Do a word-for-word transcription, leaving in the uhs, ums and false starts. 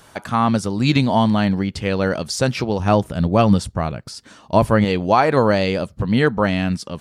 dot com is a leading online retailer of sensual health and wellness products, offering a wide array of premier brands of